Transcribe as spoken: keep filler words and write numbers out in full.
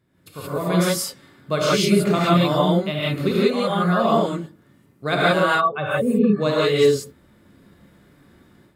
performance, but she's coming home and completely on her own, repping out, I think, what it is